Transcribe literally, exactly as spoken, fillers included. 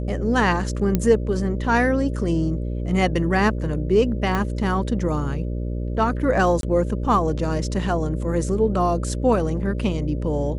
At last, when Zip was entirely clean and had been wrapped in a big bath towel to dry, Doctor Ellsworth apologized to Helen for his little dog spoiling her candy pull.